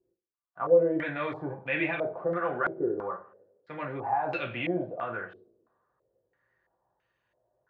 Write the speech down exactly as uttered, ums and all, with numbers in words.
I wonder even those who maybe have a criminal record or someone who has abused others.